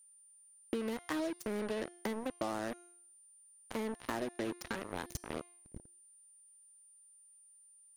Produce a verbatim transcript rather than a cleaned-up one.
We met Alexander in the bar and had a great time last night.